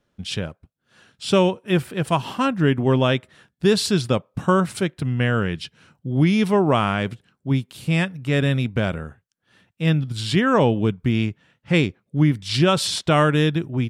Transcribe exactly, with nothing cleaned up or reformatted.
relationship. So if if a hundred were like, this is the perfect marriage, we've arrived, we can't get any better. And zero would be, hey, we've just started, we